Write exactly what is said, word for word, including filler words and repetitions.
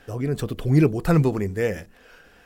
여기는 저도 동의를 못하는 부분인데